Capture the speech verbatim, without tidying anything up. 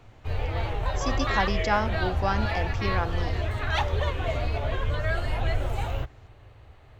Siti Khalijah, Bhuvan and P. Ramlee.